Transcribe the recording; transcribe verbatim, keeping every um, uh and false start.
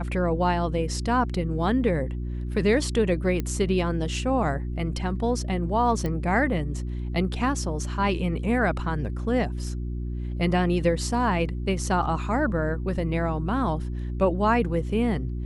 After a while they stopped and wondered, for there stood a great city on the shore, and temples and walls and gardens, and castles high in air upon the cliffs. And on either side they saw a harbor with a narrow mouth, but wide within,